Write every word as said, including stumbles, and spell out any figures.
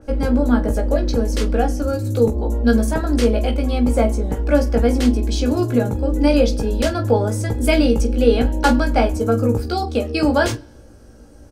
Туалетная бумага закончилась, выбрасывают в втулку, но на самом деле это не обязательно. Просто возьмите пищевую пленку, нарежьте ее на полосы, залейте клеем, обмотайте вокруг втулки, и у вас